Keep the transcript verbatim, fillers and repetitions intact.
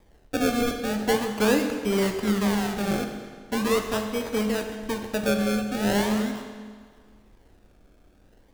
It is a great deal to remember, and be a facilitator to speak about